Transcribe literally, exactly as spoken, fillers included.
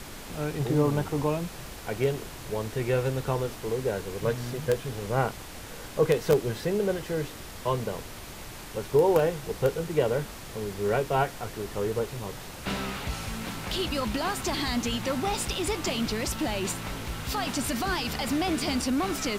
uh, into Ooh. your Necrogolem. Again, one to give in the comments below, guys. I would like mm. to see pictures of that. Okay, so we've seen the miniatures unbuilt. Let's go away, we'll put them together, and we'll be right back after we tell you about some hugs. Keep your blaster handy, the West is a dangerous place. Fight to survive as men turn to monsters